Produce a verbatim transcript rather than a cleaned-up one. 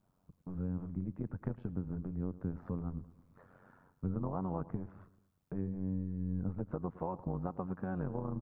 וגיליתי את הכיף שבזה בלהיות סולן. וזה נורא נורא כיף. אז לצד הופעות כמו זאפה וכאלה,